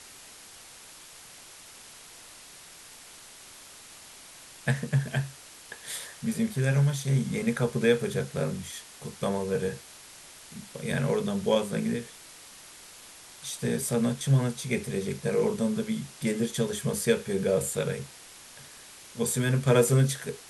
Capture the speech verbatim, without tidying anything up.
Bizimkiler ama şey Yeni Kapı'da yapacaklarmış kutlamaları. Yani oradan Boğaz'dan gidip işte sanatçı manatçı getirecekler. Oradan da bir gelir çalışması yapıyor Galatasaray. Osimhen'in parasını çık